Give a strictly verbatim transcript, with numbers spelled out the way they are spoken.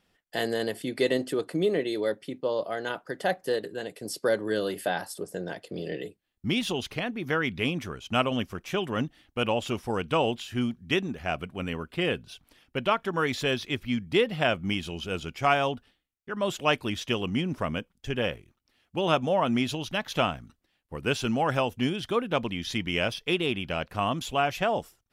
And then if you get into a community where people are not protected, then it can spread really fast within that community. Measles can be very dangerous, not only for children, but also for adults who didn't have it when they were kids. But Doctor Murray says if you did have measles as a child, you're most likely still immune from it today. We'll have more on measles next time. For this and more health news, go to W C B S eight eighty dot com slash health.